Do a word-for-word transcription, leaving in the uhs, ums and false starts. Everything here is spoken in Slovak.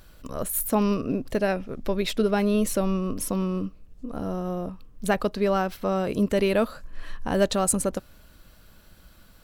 som teda po vyštudovaní som, som uh, zakotvila v interiéroch a začala som sa to